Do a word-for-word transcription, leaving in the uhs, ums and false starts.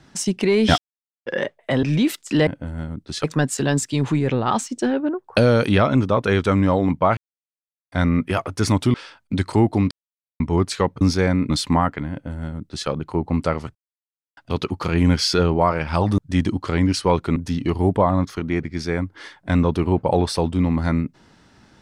kreeg. Ja. Uh, en liefd lijkt uh, dus ja. met Zelensky een goede relatie te hebben ook. Uh, ja, inderdaad. Hij heeft hem nu al een paar. En ja, het is natuurlijk... De Croo komt een boodschap in zijn smaken. Hè. Uh, dus ja, de Croo komt daarvoor... Dat de Oekraïners uh, waren helden die de Oekraïners wel kunnen, die Europa aan het verdedigen zijn. En dat Europa alles zal doen om hen